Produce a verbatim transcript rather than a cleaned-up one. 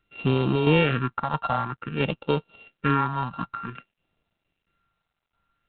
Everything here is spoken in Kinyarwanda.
nkeneye ibikoro kwawe kubera ko niwe wumvikana